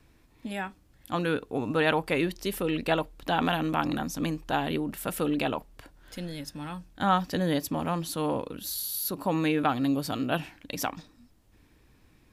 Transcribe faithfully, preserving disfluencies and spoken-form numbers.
Ja. Om du börjar åka ut i full galopp där med den vagnen som inte är gjord för full galopp. Till Nyhetsmorgon. Ja, till Nyhetsmorgon så, så kommer ju vagnen gå sönder liksom.